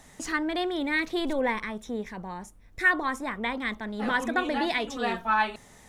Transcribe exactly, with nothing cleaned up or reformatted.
ฉันไม่ได้มีหน้าที่ดูแล ไอ ที ค่ะบอสถ้าบอสอยากได้งานตอนนี้บอสก็ต้องไปบี้ ไอ ที